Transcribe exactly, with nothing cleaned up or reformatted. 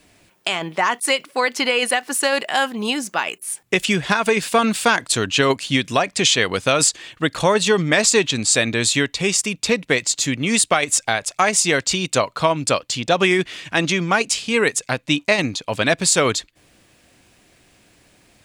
And that's it for today's episode of News Bites. If you have a fun fact or joke you'd like to share with us, record your message and send us your tasty tidbits to newsbites at I C R T dot com dot T W, and you might hear it at the end of an episode.